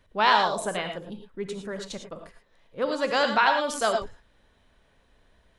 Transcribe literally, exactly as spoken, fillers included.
Well, said Anthony, reaching for his checkbook, it was a good bottle of soap.